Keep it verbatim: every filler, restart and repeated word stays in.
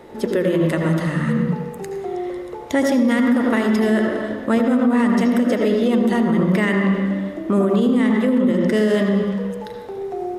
จะไปเรียนกรรมฐานถ้าเช่นนั้นก็ไปเถอะไว้ว่างๆฉันก็จะไปเยี่ยมท่านเหมือนกันหมู่นี้งานยุ่งเหลือเกิน